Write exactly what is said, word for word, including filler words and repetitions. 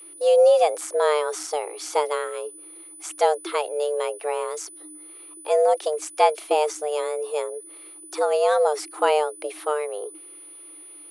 You needn't smile, sir, said I, still tightening my grasp, and looking steadfastly on him, till he almost quailed before me.